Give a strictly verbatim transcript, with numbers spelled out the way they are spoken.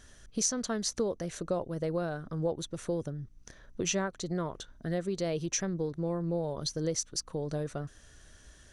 He sometimes thought they forgot where they were and what was before them, but Jacques did not, and every day he trembled more and more as the list was called over.